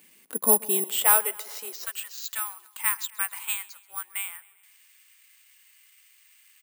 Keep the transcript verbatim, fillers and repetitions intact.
The Colchians shouted to see such a stone cast by the hands of one man.